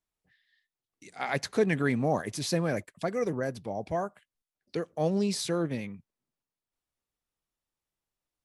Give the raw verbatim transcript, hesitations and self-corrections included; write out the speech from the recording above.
I couldn't agree more. It's the same way. Like if I go to the Reds ballpark, they're only serving